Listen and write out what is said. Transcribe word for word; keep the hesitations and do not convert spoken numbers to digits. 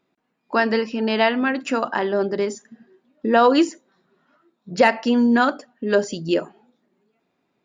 Cuando el general marchó a Londres, Louis Jacquinot lo siguió.